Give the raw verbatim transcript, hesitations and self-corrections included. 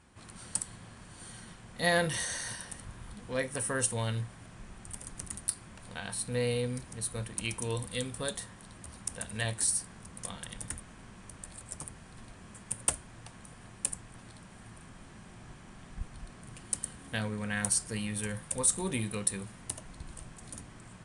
And like the first one, last name is going to equal input dot next line. Now we want to ask the user, what school do you go to?